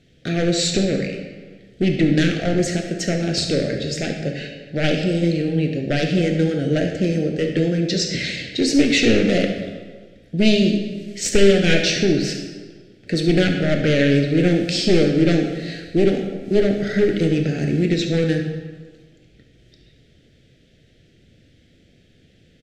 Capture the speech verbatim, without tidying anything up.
our story. We do not always have to tell our story. Just like the right hand, you don't need the right hand knowing the left hand what they're doing. Just, just make sure that we stay in our truth, because we're not barbarians. We don't kill. We don't. We don't. We don't hurt anybody. We just want to